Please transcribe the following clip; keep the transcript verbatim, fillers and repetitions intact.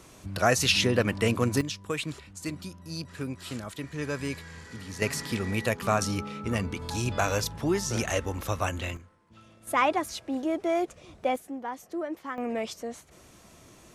dreißig Schilder mit Denk- und Sinnsprüchen sind die I-Pünktchen auf dem Pilgerweg, die die sechs Kilometer quasi in ein begehbares Poesiealbum verwandeln. Sei das Spiegelbild dessen, was du empfangen möchtest.